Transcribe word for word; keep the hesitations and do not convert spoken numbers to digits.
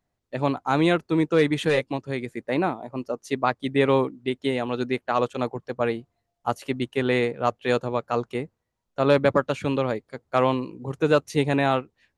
এখন আমি আর তুমি তো এই বিষয়ে একমত হয়ে গেছি, তাই না? এখন চাচ্ছি বাকিদেরও ডেকে আমরা যদি একটা আলোচনা করতে পারি আজকে বিকেলে, রাত্রে অথবা কালকে, তাহলে ব্যাপারটা সুন্দর হয়। কা- কারণ ঘুরতে যাচ্ছি এখানে, আর